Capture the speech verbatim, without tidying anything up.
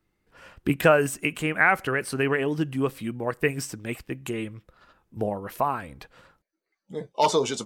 because it came after it, so they were able to do a few more things to make the game more refined. Yeah. Also, it was just a